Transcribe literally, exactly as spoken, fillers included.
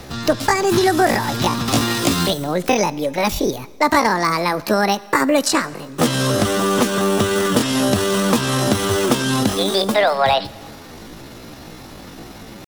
Toppare di Logorroica. Ben oltre la biografia. La parola all'autore Pablo Echauren. Il libro vuole